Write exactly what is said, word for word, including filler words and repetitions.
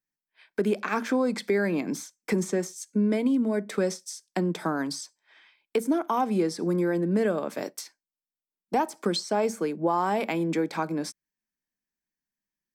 But the actual experience consists many more twists and turns. It's not obvious when you're in the middle of it. That's precisely why I enjoy talking to